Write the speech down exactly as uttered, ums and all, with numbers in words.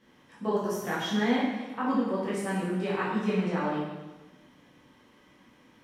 Bolo to strašné a budú potrestaní ľudia a ideme ďalej.